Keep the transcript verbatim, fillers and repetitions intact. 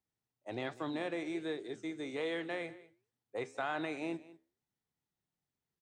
And then from there, they either it's either yay or nay. They sign they in.